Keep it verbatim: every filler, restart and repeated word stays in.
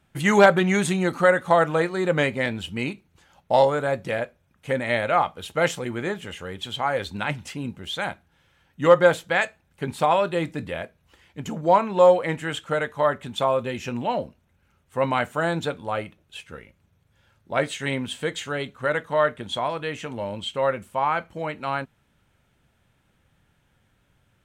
If you have been using your credit card lately to make ends meet, all of that debt can add up, especially with interest rates as high as nineteen percent. Your best bet? Consolidate the debt into one low-interest credit card consolidation loan from my friends at Lightstream. Lightstream's fixed-rate credit card consolidation loans start at five point nine